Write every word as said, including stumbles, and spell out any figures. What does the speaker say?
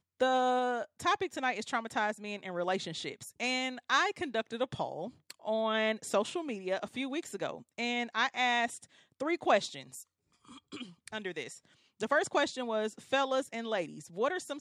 The topic tonight is traumatized men in relationships. And I conducted a poll on social media a few weeks ago. And I asked three questions under this. The first question was, fellas and ladies, what are some